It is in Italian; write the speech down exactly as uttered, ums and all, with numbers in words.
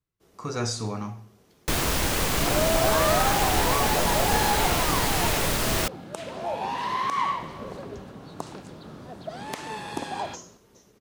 Cosa sono?